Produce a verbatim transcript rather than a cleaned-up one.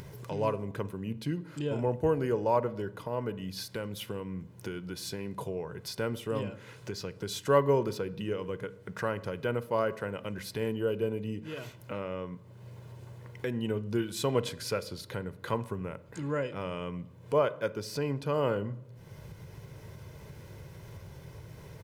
A lot of them come from YouTube, yeah. but more importantly, a lot of their comedy stems from the, the same core. It stems from yeah. this like this struggle, this idea of like a, a trying to identify, trying to understand your identity. Yeah. Um, and you know, there's so much success has kind of come from that. Right. Um, but at the same time,